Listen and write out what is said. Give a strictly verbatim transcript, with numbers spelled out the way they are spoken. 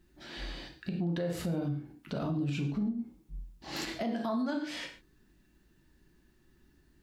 Ik moet even de ander zoeken. En Anne,